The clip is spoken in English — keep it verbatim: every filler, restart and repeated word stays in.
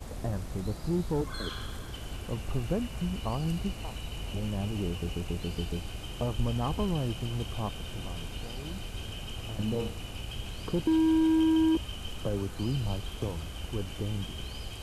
and for the threefold purpose of preventing R and D navigators of monopolizing the property and of could by which we might show with danger.